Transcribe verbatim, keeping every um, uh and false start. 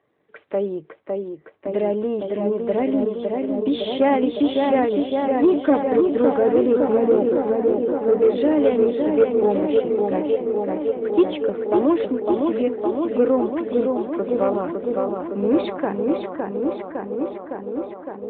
Стоит, стоит, стоит. Дрались, дрались, дрались, дрались. Пищали, пищали, никак друг друга друг побежали они себе помощи искать. Птичка в помощнике себе громко, громко позвала. Мышка, мышка, мышка, мышка, мышка.